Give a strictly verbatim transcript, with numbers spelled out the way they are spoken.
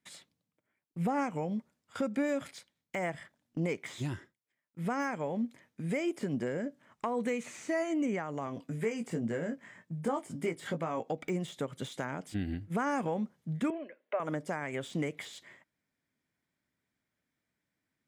Waarom gebeurt er niks? Ja. Waarom, wetende, al decennia lang wetende dat dit gebouw op instorten staat, mm-hmm. waarom doen parlementariërs niks?